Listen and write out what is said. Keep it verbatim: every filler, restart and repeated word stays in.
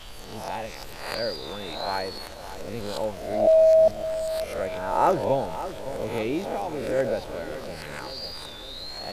I didn't start with one eighty-five. I think we're all three striking out. I was wrong. Okay, he's probably the third best player right now.